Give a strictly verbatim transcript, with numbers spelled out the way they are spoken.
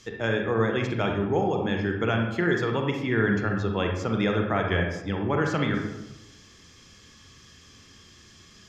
uh, or at least about your role at Measured, but I'm curious, I would love to hear in terms of like some of the other projects, you know, what are some of your